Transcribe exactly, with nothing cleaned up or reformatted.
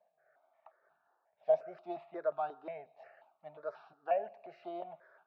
Ich weiß nicht, wie es dir dabei geht, wenn du das Weltgeschehen